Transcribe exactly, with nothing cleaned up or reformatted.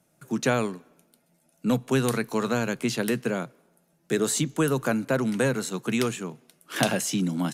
escucharlo. No puedo recordar aquella letra, pero sí puedo cantar un verso criollo, así nomás.